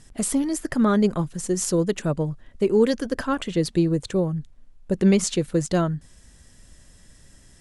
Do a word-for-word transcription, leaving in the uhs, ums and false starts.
As soon as the commanding officers saw the trouble, they ordered that the cartridges be withdrawn, but the mischief was done.